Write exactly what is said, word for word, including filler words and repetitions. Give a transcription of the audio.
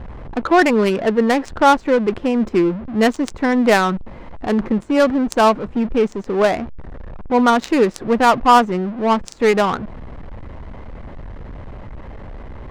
Accordingly, at the next crossroad they came to, Nessus turned down and concealed himself a few paces away, while Malchus, without pausing, walked straight on.